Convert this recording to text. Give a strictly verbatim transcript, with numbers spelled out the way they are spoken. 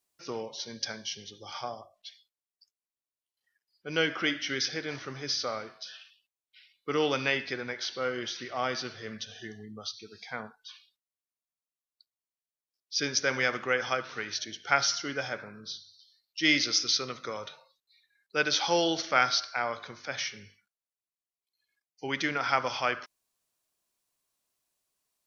thoughts and intentions of the heart. And no creature is hidden from his sight, but all are naked and exposed to the eyes of him to whom we must give account. Since then we have a great high priest who's passed through the heavens, Jesus, the Son of God. Let us hold fast our confession. For we do not have a high priest